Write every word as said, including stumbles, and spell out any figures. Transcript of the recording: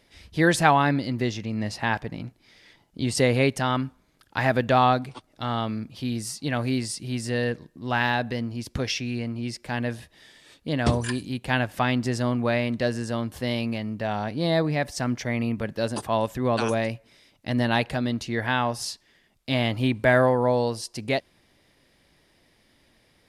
Here's how I'm envisioning this happening. You say, hey, Tom, I have a dog. Um, he's, you know, he's, he's a lab and he's pushy and he's kind of, you know, he, he kind of finds his own way and does his own thing. And, uh, yeah, we have some training, but it doesn't follow through all the way. And then I come into your house and he barrel rolls to get